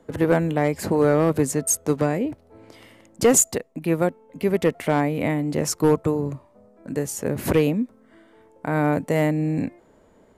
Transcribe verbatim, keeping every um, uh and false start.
everyone likes whoever visits Dubai. Just give it give it a try and just go to this uh, frame. Uh, then